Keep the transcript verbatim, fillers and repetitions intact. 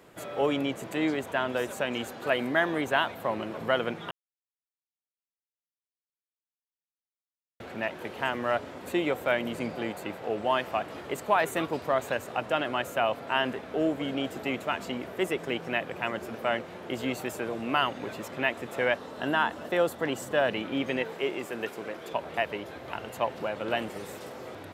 All you need to do is download Sony's Play Memories app from a relevant app. Connect the camera to your phone using Bluetooth or Wi-Fi. It's quite a simple process. I've done it myself, and all you need to do to actually physically connect the camera to the phone is use this little mount which is connected to it, and that feels pretty sturdy even if it is a little bit top heavy at the top where the lens is.